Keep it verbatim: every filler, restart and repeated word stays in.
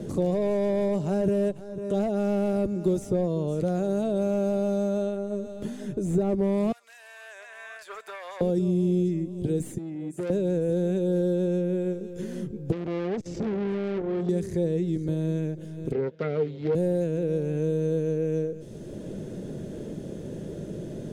خواهر غم گسارم زمان جدایی رسیده برو سوی خیمه رقیه